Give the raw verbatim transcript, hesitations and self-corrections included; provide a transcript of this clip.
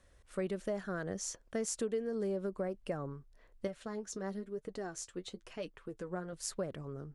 Freed of their harness, they stood in the lee of a great gum. Their flanks matted with the dust which had caked with the run of sweat on them.